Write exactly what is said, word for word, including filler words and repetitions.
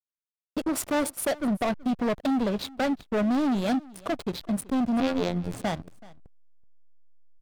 It was first settled by people of English, French, Romanian, Scottish and Scandinavian descent.